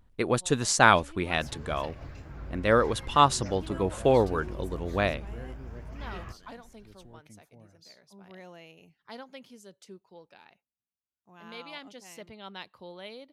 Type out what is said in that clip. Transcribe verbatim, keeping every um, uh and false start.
It was to the south we had to go, and there it was possible to go forward a little way. No, I don't think for one second he's embarrassed by it. Really? I don't think he's a too cool guy. And maybe Wow. I'm just Okay. sipping on that Kool-Aid,